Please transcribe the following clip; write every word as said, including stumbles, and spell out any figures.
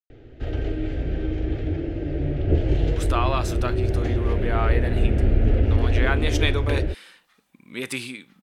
Stále sú takí, ktorí robia jeden hit. No lenže ja v dnešnej dobe je tých